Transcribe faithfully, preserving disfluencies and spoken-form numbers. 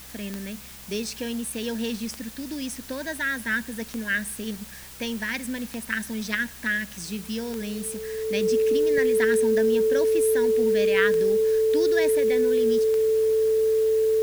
sofrendo, né? Desde que eu iniciei, eu registro tudo isso, todas as atas aqui no acervo. Tem várias manifestações de ataques, de violência, né, de criminalização da minha profissão por vereador. Tudo excedendo o limite